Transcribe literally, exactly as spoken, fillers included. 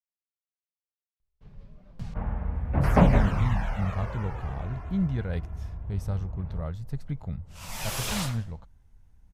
Impactul local, indirect, peisajul cultural și îți explic cum. Dacă tu numești local